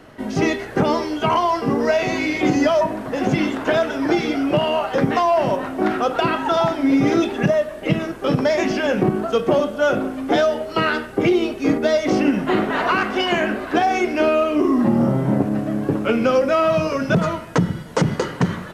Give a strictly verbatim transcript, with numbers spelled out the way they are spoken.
Chick comes on the radio and she's telling me more and more about some useless information supposed to help my incubation. I can't say no, no, no, no.